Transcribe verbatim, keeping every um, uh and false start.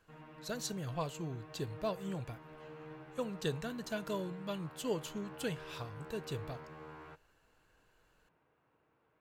三十秒话术简报应用版，用简单的架构帮你做出最好的简报。